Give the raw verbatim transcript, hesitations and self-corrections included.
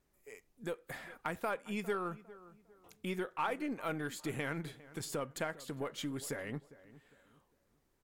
the I thought either either I didn't understand the subtext of what she was saying,